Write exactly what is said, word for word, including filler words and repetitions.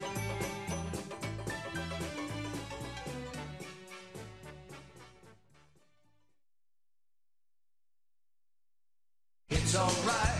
It's alright.